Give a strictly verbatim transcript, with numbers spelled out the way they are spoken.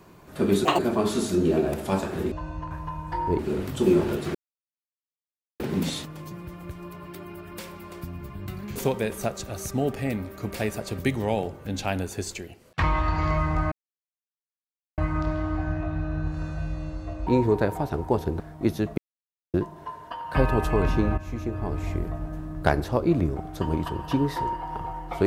特别是开放四十年来发展的一个一个重要的这个历史。Thought that such a small pen could play such a big role in China's history. 英雄在发展过程中一直开拓创新、虚心好学、赶超一流这么一种精神。